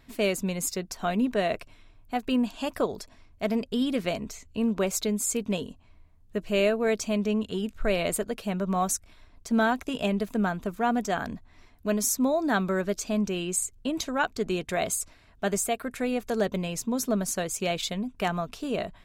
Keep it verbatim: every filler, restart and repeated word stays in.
Affairs Minister Tony Burke have been heckled at an Eid event in Western Sydney. The pair were attending Eid prayers at Lakemba Mosque to mark the end of the month of Ramadan, when a small number of attendees interrupted the address by the Secretary of the Lebanese Muslim Association, Gamal Kir,